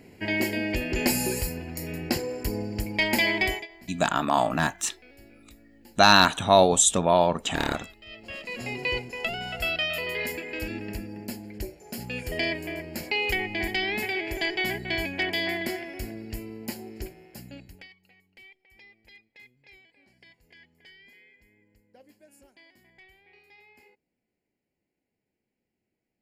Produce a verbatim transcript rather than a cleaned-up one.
و امانت عهدها استوار کرد.